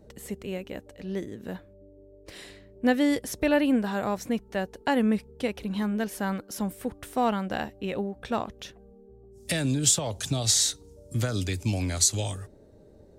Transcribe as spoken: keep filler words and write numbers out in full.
sitt eget liv. När vi spelar in det här avsnittet är det mycket kring händelsen som fortfarande är oklart. Ännu saknas väldigt många svar.